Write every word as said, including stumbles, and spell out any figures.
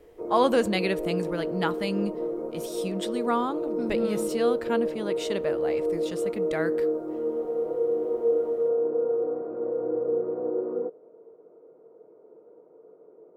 all of those negative things where like nothing is hugely wrong, mm-hmm. but you still kind of feel like shit about life. There's just like a dark...